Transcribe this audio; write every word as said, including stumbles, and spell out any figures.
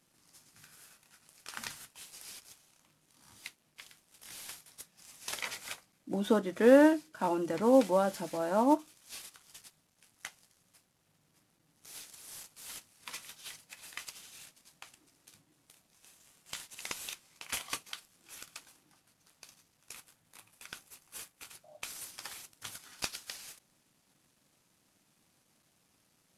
모서리를 가운데로 모아 접어요.